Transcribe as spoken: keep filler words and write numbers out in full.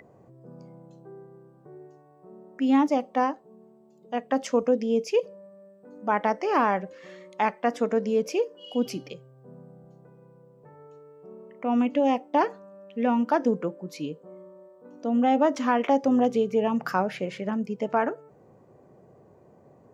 পেঁয়াজ একটা একটা ছোট দিয়েছি বাটাতে আর একটা ছোট দিয়েছি কুচিতে। টমেটো একটা, লঙ্কা দুটো কুচিয়ে। তোমরা এবার ঝালটা তোমরা যে যেরাম খাও সে সেরাম দিতে পারো।